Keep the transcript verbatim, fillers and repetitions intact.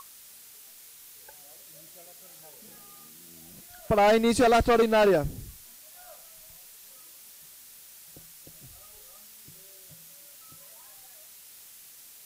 Para início aleatório na área.